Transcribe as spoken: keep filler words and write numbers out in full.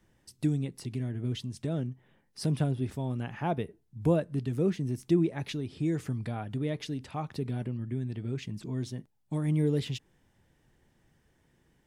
doing it to get our devotions done, sometimes we fall in that habit. But the devotions, it's do we actually hear from God? Do we actually talk to God when we're doing the devotions? Or is it, or in your relationship,